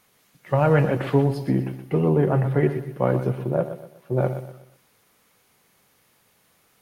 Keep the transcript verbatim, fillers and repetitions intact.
Driving at full speed, totally unfazed by the flap, flap.